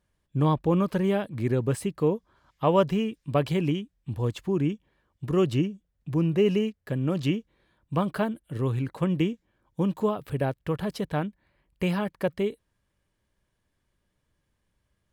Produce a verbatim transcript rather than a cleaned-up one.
ᱱᱚᱣᱟ ᱯᱚᱱᱚᱛ ᱨᱮᱭᱟᱜ ᱜᱤᱨᱟᱹᱵᱟᱹᱥᱤ ᱠᱚ ᱟᱣᱭᱟᱫᱷᱤ, ᱵᱟᱜᱷᱮᱞᱤ, ᱵᱷᱳᱡᱯᱩᱨᱤ, ᱵᱨᱚᱡᱤ, ᱵᱩᱱᱫᱮᱞᱤ, ᱠᱚᱱᱱᱚᱣᱡᱤ ᱵᱟᱝᱠᱷᱟᱱ ᱨᱳᱦᱤᱞᱠᱷᱚᱱᱰᱤ ᱩᱱᱠᱩᱣᱟᱜ ᱯᱷᱮᱰᱟᱛ ᱴᱚᱴᱷᱟ ᱪᱮᱛᱟᱱ ᱴᱮᱦᱟᱴ ᱠᱟᱛᱮ